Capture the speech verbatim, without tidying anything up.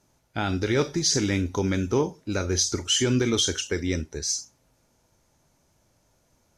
A Andreotti se le encomendó la destrucción de los expedientes.